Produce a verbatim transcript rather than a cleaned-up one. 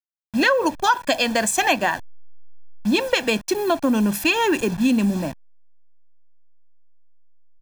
lewru korka e nder Sénégal yimɓe ɓe tinnotono no feewi e diine mumen